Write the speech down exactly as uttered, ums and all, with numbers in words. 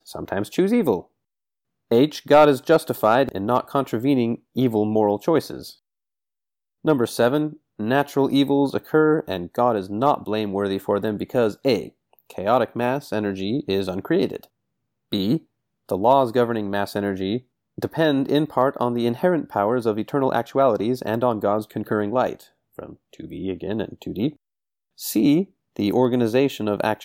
sometimes choose evil. H. God is justified in not contravening evil moral choices. Number seven. Natural evils occur and God is not blameworthy for them because A. Chaotic mass energy is uncreated. B. The laws governing mass energy depend in part on the inherent powers of eternal actualities and on God's concurring light, from two B again and two D. C. The organization of actual